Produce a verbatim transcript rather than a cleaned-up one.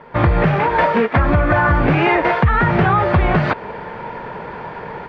You come around here, I don't feel